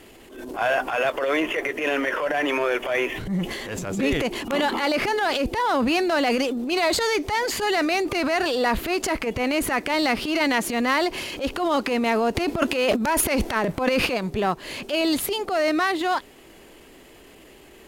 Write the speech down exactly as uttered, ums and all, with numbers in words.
A la, a la provincia que tiene el mejor ánimo del país. Es así. ¿Viste? Bueno, Alejandro, estamos viendo la... Mira, yo de tan solamente ver las fechas que tenés acá en la gira nacional, es como que me agoté porque vas a estar, por ejemplo, el cinco de mayo